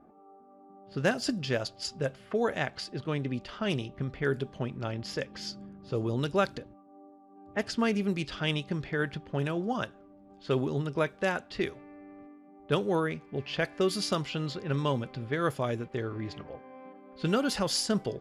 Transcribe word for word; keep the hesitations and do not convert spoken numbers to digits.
So that suggests that four x is going to be tiny compared to zero point nine six, so we'll neglect it. X might even be tiny compared to zero point zero one, so we'll neglect that too. Don't worry, we'll check those assumptions in a moment to verify that they're reasonable. So notice how simple